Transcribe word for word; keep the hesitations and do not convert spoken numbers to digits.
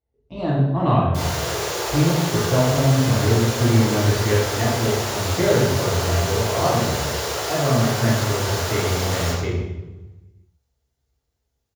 and unaudited. Payments for cell phones and Adobe Studio membership, Netflix, and charity, for example, are automated. I don't transfer to K D E and K D E.